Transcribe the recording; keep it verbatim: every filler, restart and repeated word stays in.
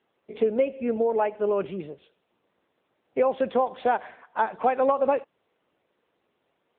to make you more like the Lord Jesus. He also talks uh, uh, quite a lot about